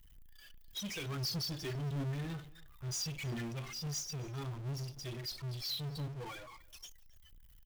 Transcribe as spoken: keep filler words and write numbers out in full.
Toute la grande société londonienne ainsi que les artistes vinrent visiter l'exposition temporaire.